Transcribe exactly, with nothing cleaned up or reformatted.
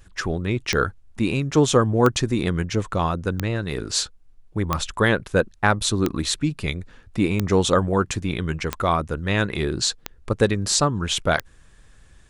Actual nature, the angels are more to the image of God than man is. We must grant that, absolutely speaking, the angels are more to the image of God than man is, but that in some respect